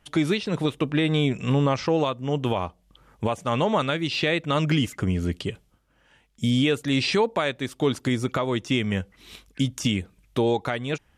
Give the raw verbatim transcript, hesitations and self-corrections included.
Русскоязычных выступлений, ну, нашел одно-два. В основном она вещает на английском языке. И если еще по этой скользкой языковой теме идти, то, конечно,